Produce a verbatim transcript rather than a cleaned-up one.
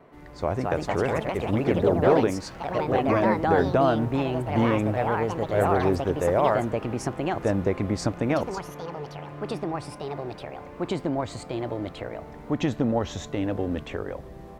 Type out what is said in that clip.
So I think so that's I think terrific. terrific. If, if we can build buildings that when, when they're, done, they're done, being, being whatever it is that they are, is that they are, then they can be something else. Then they can be something else. Which is the more sustainable material? Which is the more sustainable material? Which is the more sustainable material? Which is the more sustainable material?